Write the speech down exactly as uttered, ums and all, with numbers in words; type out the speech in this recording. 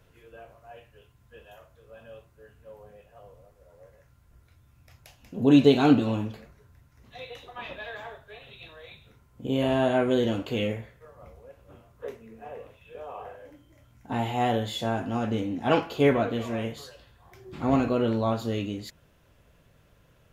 Do that one I just spit out because I know there's no way in hell I'm gonna win it. What do you think I'm doing? Hey, this is my better average finishing rate. Yeah, I really don't care. I had a shot. No, I didn't. I don't care about this race. I want to go to Las Vegas.